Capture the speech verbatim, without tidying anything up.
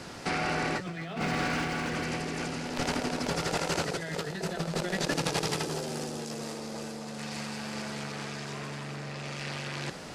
Coming up. Preparing for his demonstration.